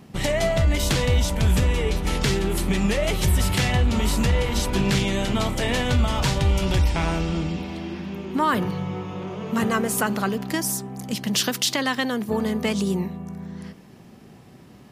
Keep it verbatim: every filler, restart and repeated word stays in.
Hey, mich nicht bewegt, hilft mir nichts, ich kenn mich nicht, bin mir noch immer unbekannt. Moin, mein Name ist Sandra Lübkes, ich bin Schriftstellerin und wohne in Berlin.